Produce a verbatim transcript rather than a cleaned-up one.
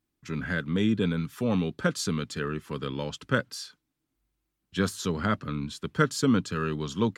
children had made an informal pet cemetery for their lost pets. Just so happens the pet cemetery was located